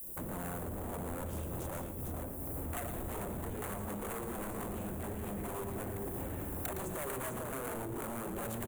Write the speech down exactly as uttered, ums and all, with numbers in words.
I just thought it was the whole Dutch